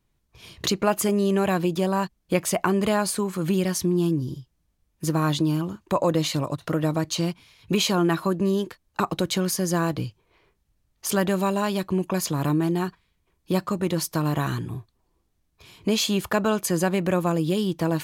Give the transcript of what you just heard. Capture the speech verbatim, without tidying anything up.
Při placení Nora viděla, jak se Andreasův výraz mění. Zvážněl, poodešel od prodavače, vyšel na chodník a otočil se zády. Sledovala, jak mu klesla ramena, jako by dostala ránu. Než jí v kabelce zavibroval její telefon,